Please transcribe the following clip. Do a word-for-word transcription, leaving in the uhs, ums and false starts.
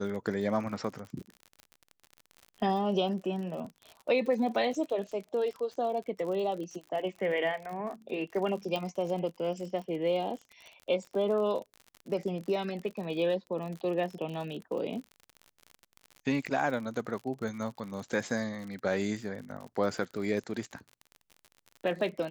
lo que le llamamos nosotros. Ah, ya entiendo. Oye, pues me parece perfecto y justo ahora que te voy a ir a visitar este verano, eh, qué bueno que ya me estás dando todas estas ideas. Espero definitivamente que me lleves por un tour gastronómico, ¿eh? Sí, claro, no te preocupes, ¿no? Cuando estés en mi país, yo no puedo ser tu guía de turista. Perfecto.